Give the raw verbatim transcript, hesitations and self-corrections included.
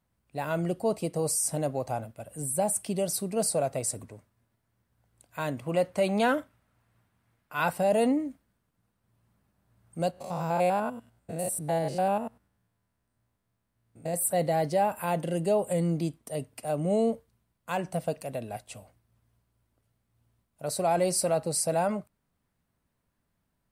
ለአምልኮት የተወሰነ ቦታ ነበር እዛ እስኪደርሱ ድረስ ሶላት አይሰግዱም አንድ ሁለተኛ አፈርን መጣያ መጸዳጃ መጸዳጃ አድርገው እንዲጠቀሙ አልተፈቀደላቸው ረሱል አለይሂ ሰላቱ ወሰለም